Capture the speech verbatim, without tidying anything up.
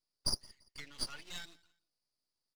que nos habían